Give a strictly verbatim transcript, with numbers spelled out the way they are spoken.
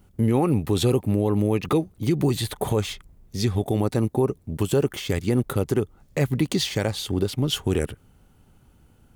میون بزرگ مول موج گوٚو یہ بوزتھ خوش ز حکومتن کوٚر بزرگ شہرین خٲطرٕ ایف ڈی کس شرح سودس منز ہُریر۔